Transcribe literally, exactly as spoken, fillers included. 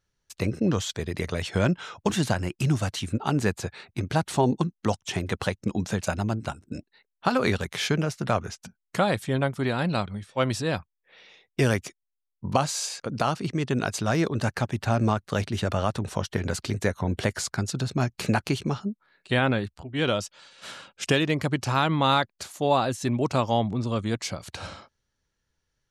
Denken, das werdet ihr gleich hören, und für seine innovativen Ansätze im Plattform- und Blockchain geprägten Umfeld seiner Mandanten. Hallo Erik, schön, dass du da bist. Kai, vielen Dank für die Einladung, ich freue mich sehr. Erik, was darf ich mir denn als Laie unter kapitalmarktrechtlicher Beratung vorstellen? Das klingt sehr komplex. Kannst du das mal knackig machen? Gerne, ich probiere das. Stell dir den Kapitalmarkt vor als den Motorraum unserer Wirtschaft.